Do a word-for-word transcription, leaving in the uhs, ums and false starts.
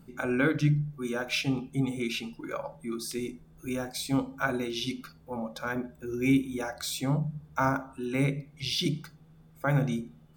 The allergic reaction in Haitian Creole. You say réaction allergique. One more time. Réaction allergique. Finally,